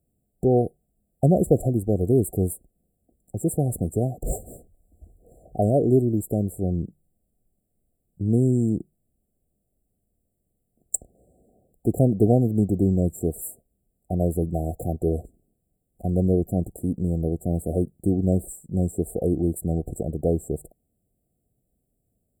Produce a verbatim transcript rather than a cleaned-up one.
Well, I might as well tell you what it is, because I just lost my job. And that literally stems from me. They, kind of, they wanted me to do night shifts, and I was like, nah, I can't do it. And then they were trying to keep me, and they were trying to say, hey, do night, night shift for eight weeks, and then we'll put you on the day shift.